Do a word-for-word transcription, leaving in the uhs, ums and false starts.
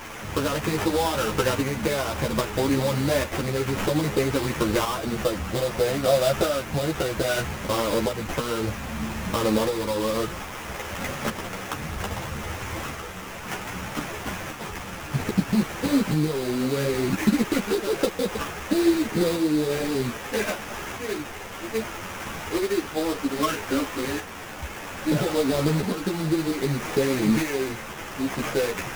Forgot to finish the water, forgot to get gas, had about forty-one minutes. I mean, there's just so many things that we forgot, and just like little things. Oh, that's our place right there. Uh, we're about to turn on another little road. No way. No way. Yeah, dude, look at these holes, the water's so clear. Oh my god, the water's going to be insane. Dude, this is sick.